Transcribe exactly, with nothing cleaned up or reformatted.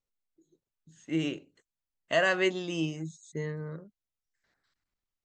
Sì, era bellissimo.